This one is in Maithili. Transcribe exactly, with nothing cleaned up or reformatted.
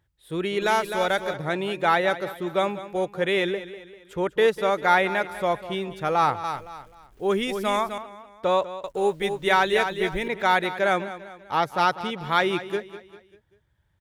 सुरीला स्वरक धनी गायक सुगम पोखरेल छोटेसँ गायनक शौकीन छलाह, ओहिसँ तऽ ओ विद्यालयक विभिन्न कार्यक्रम आ साथी भाइक